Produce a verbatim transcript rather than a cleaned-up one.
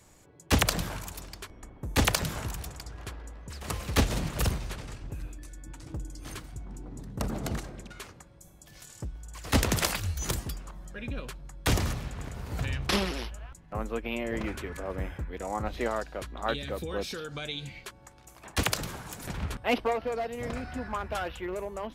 Where'd he go? Damn. No one's looking at your YouTube, homie. We don't want to see hard cup. Hard yeah, cup for clips. Sure, buddy. Thanks, bro. Throw that in your YouTube montage. Your little nose.